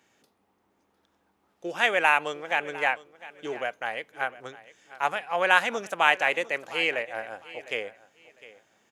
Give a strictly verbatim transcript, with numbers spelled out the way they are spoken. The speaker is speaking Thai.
กูให้เวลามึงแล้วกันมึงอยากอยู่แบบไหนอ่ะมึงเอาให้เอาเวลาให้มึงสบายใจได้เต็มที่เลยอ่าโอเค